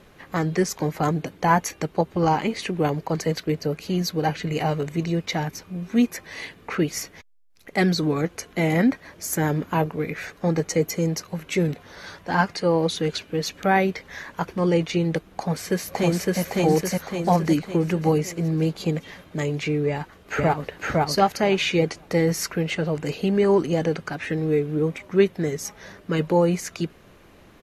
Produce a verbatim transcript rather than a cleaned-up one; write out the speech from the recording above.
and this confirmed that the popular Instagram content creator Keys would actually have a video chat with Chris Hemsworth and Sam Hargrave on the thirteenth of June. The actor also expressed pride, acknowledging the consistent efforts of the Ikorodu boys in making Nigeria proud. proud. So after he shared this screenshot of the email, he added a caption where he wrote, "Greatness, my boys keep